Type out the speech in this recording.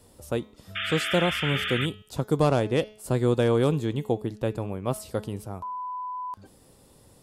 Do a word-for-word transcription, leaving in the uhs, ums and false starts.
ださい。そしたらその人に着払いで作業代をよんじゅうにこ送りたいと思います。ヒカキンさん。